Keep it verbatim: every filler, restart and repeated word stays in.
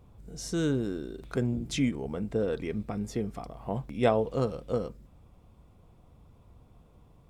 是根据我们的联邦宪法的哈，一二二。